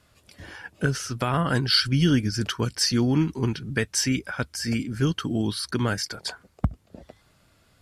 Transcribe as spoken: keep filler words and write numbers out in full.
Es war eine schwierige Situation, und Betsy hat sie virtuos gemeistert.